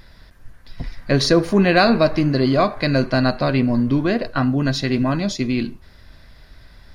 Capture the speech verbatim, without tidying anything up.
El seu funeral va tenir lloc en el tanatori Mondúber amb una cerimònia civil.